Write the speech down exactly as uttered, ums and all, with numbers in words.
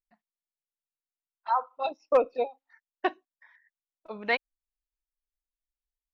आप बस सोचो। अब नहीं।